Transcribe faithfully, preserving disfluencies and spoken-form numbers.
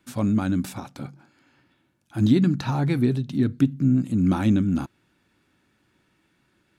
von meinem Vater. An jenem Tage werdet ihr bitten in meinem Namen.